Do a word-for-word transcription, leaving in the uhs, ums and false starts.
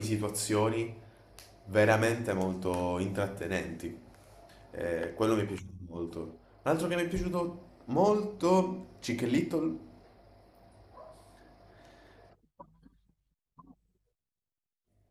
situazioni veramente molto intrattenenti. Eh, quello mi è piaciuto molto. Un altro che mi è piaciuto molto, Chicken Little.